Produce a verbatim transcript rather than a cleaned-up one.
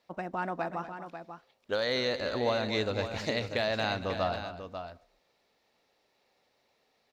Nopeampaa, nopeampaa, nopeampaa. No ei, luojan kiitos, ehkä, ehkä enää tota...